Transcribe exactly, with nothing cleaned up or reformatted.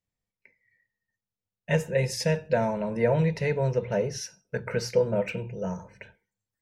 As they sat down on the only table in the place, the crystal merchant laughed.